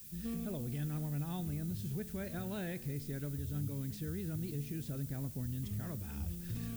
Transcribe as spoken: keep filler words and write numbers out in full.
Hello again, I'm Norman Alney, and this is Which Way L A, K C R W's ongoing series on the issues Southern Californians care about.